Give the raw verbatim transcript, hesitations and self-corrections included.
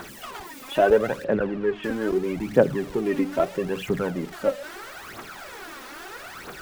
Celebre è la dimensione onirica del tonno iritante del sopranista.